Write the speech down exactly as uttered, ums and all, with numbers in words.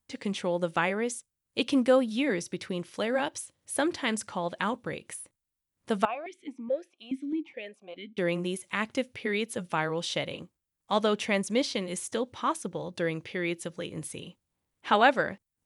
To control the virus, it can go years between flare-ups, sometimes called outbreaks. The virus is most easily transmitted during these active periods of viral shedding, although transmission is still possible during periods of latency. However,